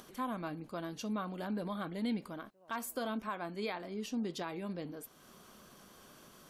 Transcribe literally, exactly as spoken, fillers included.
تر عمل میکنن چون معمولا به ما حمله نمیکنن. قصد دارن پرونده علیهشون به جریان بندازن.